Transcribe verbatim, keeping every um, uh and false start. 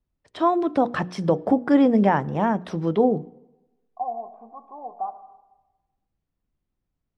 처음부터 같이 넣고 끓이는 게 아니야, 두부도? 어, 두부도 나,